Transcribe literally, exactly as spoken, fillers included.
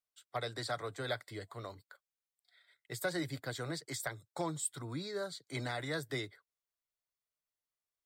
para el desarrollo de la actividad económica. Estas edificaciones están construidas en áreas de